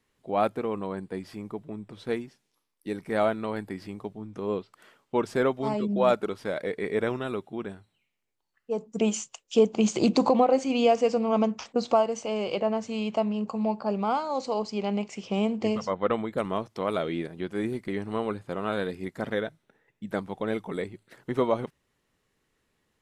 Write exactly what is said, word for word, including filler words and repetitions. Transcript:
cuatro o noventa y cinco punto seis y él quedaba en noventa y cinco punto dos por Ay, no, cero punto cuatro, o sea, e- e- era una locura. qué triste, qué triste. ¿Y tú cómo recibías eso? Normalmente tus padres eh, eran así también como calmados o si eran Mis exigentes. papás fueron muy calmados toda la vida. Yo te dije que ellos no me molestaron al elegir carrera y tampoco en el colegio. Mis papás